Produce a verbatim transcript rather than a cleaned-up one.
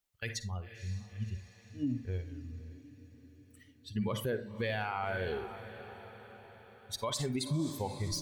rigtig meget i det. Mm. Øhm, så det må også være, være øh, man skal også have en vis mod for at